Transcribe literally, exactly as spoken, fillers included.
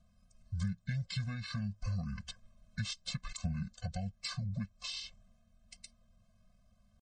The incubation period is typically about two weeks.